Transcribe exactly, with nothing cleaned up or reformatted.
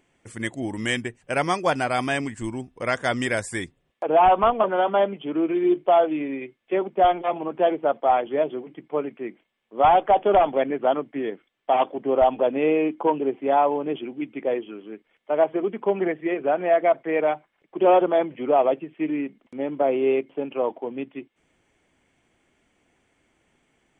nekuhurumende. Ramangwana raMai Mujuru rakamira sei? Ramangwana raMai Mujuru riri paviri. Chekutanga munotarisa pazviya zvekuti politics. Vakatorambwa neZANU P F pakutorambwa nekongresi yavo nezviri kuitika izvozvo. Saka sekuti kongresi yeZANU yakapera, kutaura kuti Mai Mujuru havachisiri member yeCentral Committee.